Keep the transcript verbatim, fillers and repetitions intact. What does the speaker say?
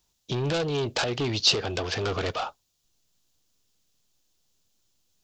인간이 달계 위치에 간다고 생각을 해봐.